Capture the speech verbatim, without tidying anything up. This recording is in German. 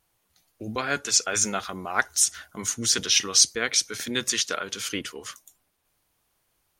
Oberhalb des Eisenacher Markts am Fuße des Schlossbergs befindet sich der alte Friedhof.